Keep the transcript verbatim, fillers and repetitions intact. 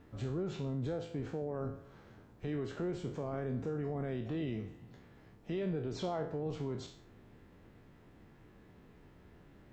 Jerusalem just before he was crucified in thirty-one A D. He and the disciples would